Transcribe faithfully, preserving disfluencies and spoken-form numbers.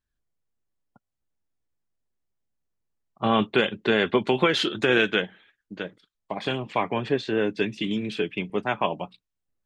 嗯，对对，不不会是，对对对对，法生法光确实整体英语水平不太好吧？